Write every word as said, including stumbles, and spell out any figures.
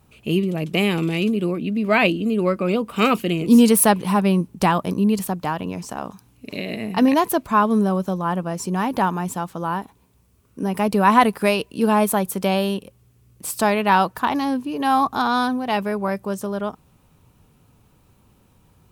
And you be like, damn, man, you need to work. You be right. You need to work on your confidence. You need to stop having doubt, and you need to stop doubting yourself. Yeah. I mean, that's a problem, though, with a lot of us. You know, I doubt myself a lot. Like, I do. I had a great, you guys, like, today started out kind of, you know, uh, whatever. Work was a little.